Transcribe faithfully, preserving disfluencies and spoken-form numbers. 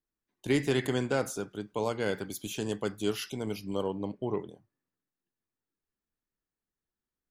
Третья рекомендация предполагает обеспечение поддержки на международном уровне.